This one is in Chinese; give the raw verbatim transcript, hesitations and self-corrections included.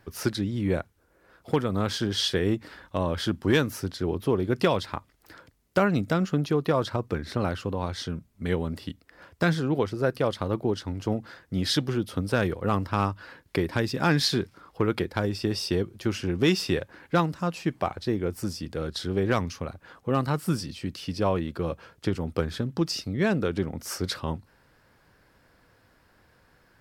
辞职意愿，或者呢是谁呃是不愿辞职，我做了一个调查。当然你单纯就调查本身来说的话是没有问题，但是如果是在调查的过程中，你是不是存在有让他给他一些暗示，或者给他一些胁就是威胁，让他去把这个自己的职位让出来，或让他自己去提交一个这种本身不情愿的这种辞呈。